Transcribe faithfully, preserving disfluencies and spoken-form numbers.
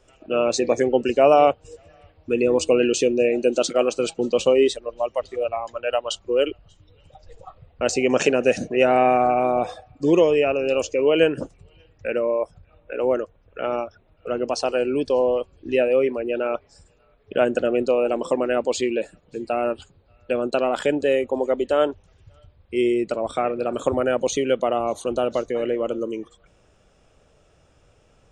Una situación complicada. Veníamos con la ilusión de intentar sacar los tres puntos hoy y se nos va el partido de la manera más cruel. Así que imagínate, día duro, día de los que duelen, pero, pero bueno, habrá, habrá que pasar el luto el día de hoy y mañana ir al entrenamiento de la mejor manera posible. Intentar levantar a la gente como capitán y trabajar de la mejor manera posible para afrontar el partido de Eibar el domingo.